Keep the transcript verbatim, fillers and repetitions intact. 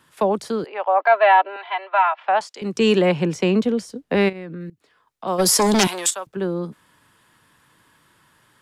fortid i rockerverdenen. Han var først en del af Hells Angels, øh, og siden er han jo så blevet